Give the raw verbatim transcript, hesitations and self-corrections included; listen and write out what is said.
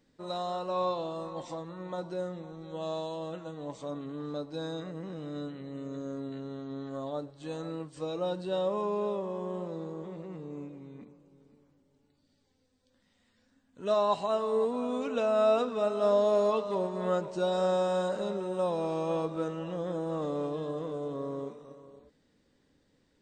على محمد وآل محمد وعجل فرجهم لا حول ولا قوة إلا بالله